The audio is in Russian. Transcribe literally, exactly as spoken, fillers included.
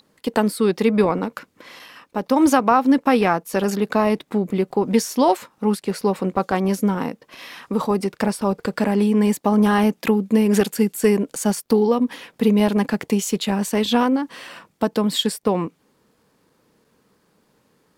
танцует ребенок. Потом забавный паяц развлекает публику. Без слов, русских слов он пока не знает. Выходит красотка Каролина, исполняет трудные экзерциции со стулом, примерно как ты сейчас, Айжана. Потом с шестом